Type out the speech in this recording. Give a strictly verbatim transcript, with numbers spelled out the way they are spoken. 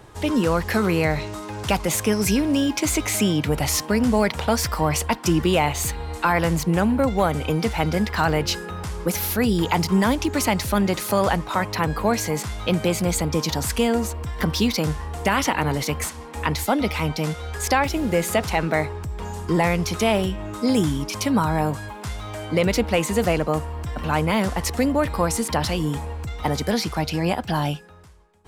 in your career. Get the skills you need to succeed with a Springboard Plus course at D B S, Ireland's number one independent college. With free and ninety percent funded full and part-time courses in business and digital skills, computing, data analytics, and fund accounting starting this September. Learn today, lead tomorrow. Limited places available. Apply now at springboard courses dot I E. Eligibility criteria apply.